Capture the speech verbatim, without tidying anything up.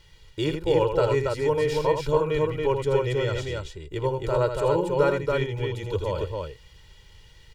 এরপর তাদের জীবনে সব ধরনের বিপর্যয় নেমে আসে এবং তারা চরম দারিদ্র্যে নিমজ্জিত হয়।